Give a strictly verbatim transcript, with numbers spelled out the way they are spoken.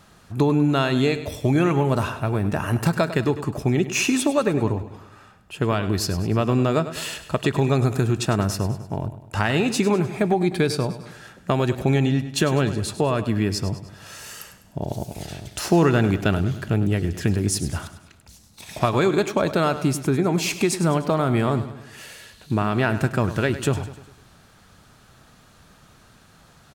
마돈나의 공연을 보는 거다라고 했는데 안타깝게도 그 공연이 취소가 된 거로 제가 알고 있어요. 이 마돈나가 갑자기 건강 상태가 좋지 않아서 어, 다행히 지금은 회복이 돼서 나머지 공연 일정을 이제 소화하기 위해서 어, 투어를 다니고 있다는 그런 이야기를 들은 적이 있습니다. 과거에 우리가 좋아했던 아티스트들이 너무 쉽게 세상을 떠나면 마음이 안타까울 때가 있죠.